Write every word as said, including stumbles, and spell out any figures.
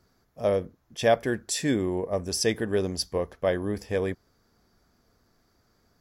uh, chapter two of the Sacred Rhythms book by Ruth Haley.